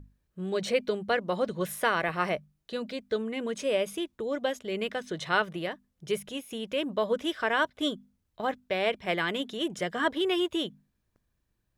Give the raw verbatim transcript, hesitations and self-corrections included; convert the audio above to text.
मुझे तुम पर बहुत गुस्सा आ रहा है क्योंकि तुमने मुझे ऐसी टूर बस लेने का सुझाव दिया जिसकी सीटें बहुत ही खराब थीं और पैर फैलाने की जगह भी नहीं थी।